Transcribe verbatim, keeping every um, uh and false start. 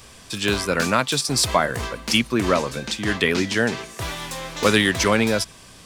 Messages that are not just inspiring, but deeply relevant to your daily journey. Whether you're joining us